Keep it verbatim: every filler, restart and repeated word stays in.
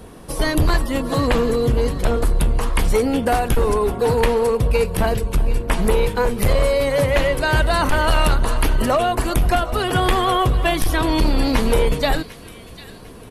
से मजबूर था, जिंदा लोगों के घर में अंधेरा रहा, लोग कब्रों पे शम में जल